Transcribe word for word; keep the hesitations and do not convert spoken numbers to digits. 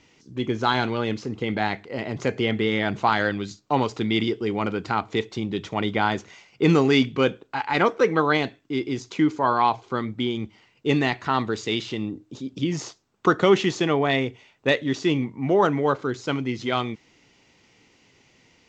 because Zion Williamson came back and set the N B A on fire and was almost immediately one of the top fifteen to twenty guys in the league. But I don't think Morant is too far off from being in that conversation. He, he's precocious in a way that you're seeing more and more for some of these young